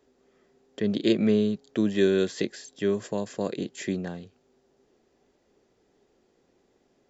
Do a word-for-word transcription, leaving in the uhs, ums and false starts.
twenty eight May two zero zero six zero four four eight three nine